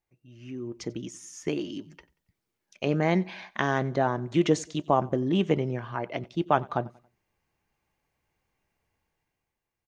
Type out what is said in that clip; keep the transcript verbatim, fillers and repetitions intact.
you to be saved. Amen. And um, you just keep on believing in your heart and keep on confessing